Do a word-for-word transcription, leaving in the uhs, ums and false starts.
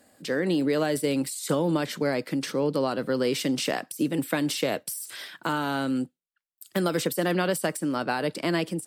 journey, realizing so much where I controlled a lot of relationships, even friendships, um, and loverships. And I'm not a sex and love addict. And I can